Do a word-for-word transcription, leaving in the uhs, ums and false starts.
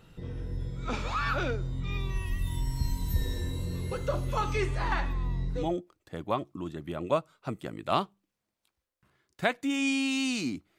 What the fuck is that? 몽 대광 로제비앙과 함께합니다. 택디